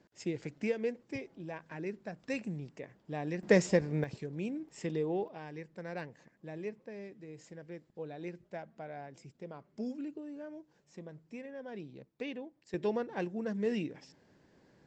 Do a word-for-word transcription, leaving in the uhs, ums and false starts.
Sí, efectivamente, la alerta técnica, la alerta de Cernagiomín se elevó a alerta naranja. La alerta de, de Senapred o la alerta para el sistema público, digamos, se mantiene en amarilla, pero se toman algunas medidas.